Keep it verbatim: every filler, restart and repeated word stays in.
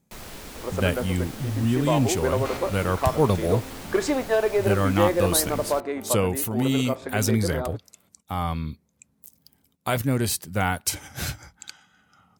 that you really enjoy, that are portable, that are not those things. So for me, as an example, um, I've noticed that